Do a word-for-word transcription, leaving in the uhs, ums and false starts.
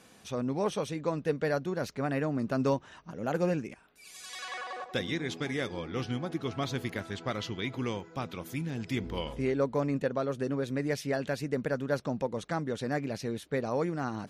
Son nubosos y con temperaturas que van a ir aumentando a lo largo del día. Talleres Periago, los neumáticos más eficaces para su vehículo, patrocina el tiempo. Cielo con intervalos de nubes medias y altas y temperaturas con pocos cambios. En Águila se espera hoy una